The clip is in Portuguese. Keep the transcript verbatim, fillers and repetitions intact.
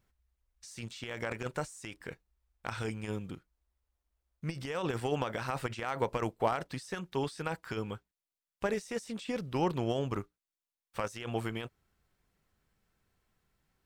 Sentia a garganta seca, arranhando. Miguel levou uma garrafa de água para o quarto e sentou-se na cama. Parecia sentir dor no ombro. Fazia movimento